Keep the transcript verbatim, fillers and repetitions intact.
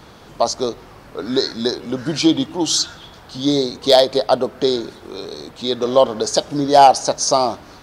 parce que le, le, le budget du Crous qui, est, qui a été adopté, euh, qui est de l'ordre de sept milliards sept cents